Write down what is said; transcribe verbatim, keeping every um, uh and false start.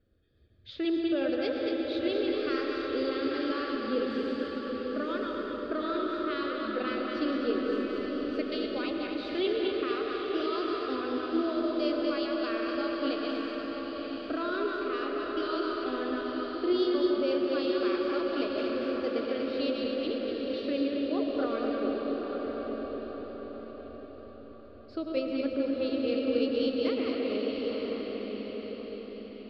Shrimp shrimp has lamellar gills. Prawn prawns have branching gills. Second point, shrimp have claws on two of their five pairs of legs. Prawns have claws on three of their five pairs of legs. This is the differentiate between shrimp or prawn. So page number two eighty-eight.